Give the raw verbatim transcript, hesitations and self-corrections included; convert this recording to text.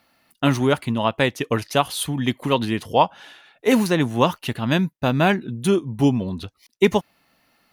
un joueur qui n'aura pas été All-Star sous les couleurs de Détroit. Et vous allez voir qu'il y a quand même pas mal de beau monde. Et pour